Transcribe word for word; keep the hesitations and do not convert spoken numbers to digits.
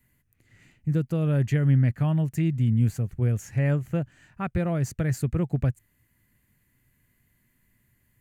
Il dottor Jeremy McConaughey di New South Wales Health ha però espresso preoccupazione